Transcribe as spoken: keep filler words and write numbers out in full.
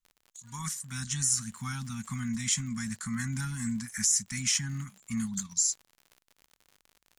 Both badges required a recommendation by the commander and a citation in orders.